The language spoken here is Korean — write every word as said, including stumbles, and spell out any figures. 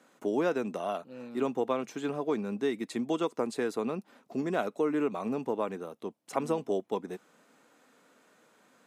보호해야 된다. 음. 이런 법안을 추진하고 있는데 이게 진보적 단체에서는 국민의 알 권리를 막는 법안이다. 또 삼성보호법이다.